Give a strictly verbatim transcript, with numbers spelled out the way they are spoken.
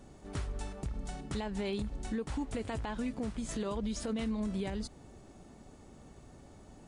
La veille, le couple est apparu complice lors du sommet mondial